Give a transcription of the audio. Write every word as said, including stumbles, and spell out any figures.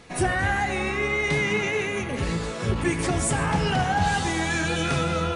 Because I love